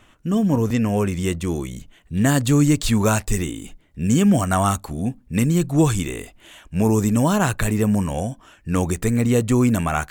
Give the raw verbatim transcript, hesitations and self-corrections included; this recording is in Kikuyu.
No Mũrũthi no oririe Joey, na Joey akiuga atĩrĩ, niĩ mwana waku nĩ niĩ nguohire. Mũrũthi no arakarire mũno, no gĩteng'eria Joey na maraka